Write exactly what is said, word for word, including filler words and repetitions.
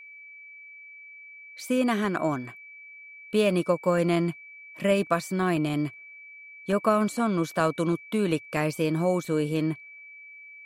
Siinä hän on, pienikokoinen, reipas nainen, joka on sonnustautunut tyylikkäisiin housuihin,